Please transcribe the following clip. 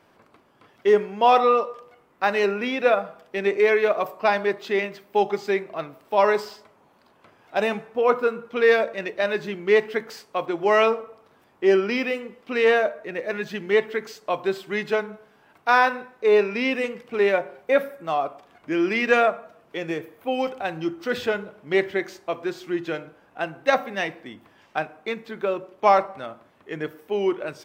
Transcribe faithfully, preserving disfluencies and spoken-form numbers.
a model and a leader in the area of climate change, focusing on forests, an important player in the energy matrix of the world, a leading player in the energy matrix of this region, and a leading player, if not the leader in the food and nutrition matrix of this region, and definitely an integral partner in the food and